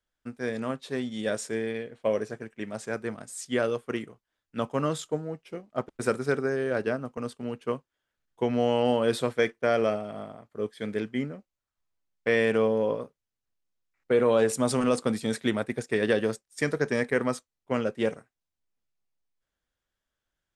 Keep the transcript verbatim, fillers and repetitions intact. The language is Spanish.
de noche y hace favorece a que el clima sea demasiado frío. No conozco mucho, a pesar de ser de allá, no conozco mucho cómo eso afecta a la producción del vino, pero, pero es más o menos las condiciones climáticas que hay allá. Yo siento que tiene que ver más con la tierra.